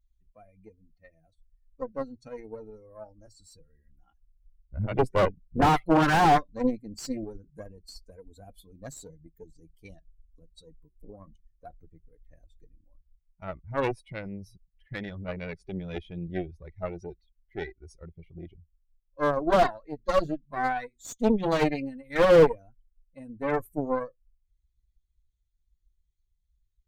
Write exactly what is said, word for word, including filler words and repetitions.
by a given task, but it doesn't tell you whether they're all necessary or not. How does that knock one out? Then you can see whether that it's that it was absolutely necessary because they can't, let's say, perform that particular task anymore. Um, how is transcranial magnetic stimulation used? Like, how does it create this artificial lesion? Uh, well, it does it by stimulating an area and therefore